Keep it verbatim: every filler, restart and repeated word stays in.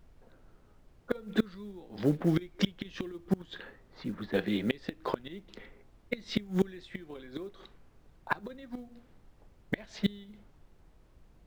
Comme toujours, vous pouvez cliquer sur le pouce si vous avez aimé cette chronique et si vous voulez suivre les autres, abonnez-vous. Merci.